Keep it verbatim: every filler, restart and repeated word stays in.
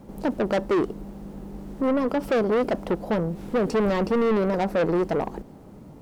แต่ปกตินี่นาก็เฟรนลี่กับทุกคนอย่างทีมงานที่นี่นี่นาก็เฟรนลี่ตลอด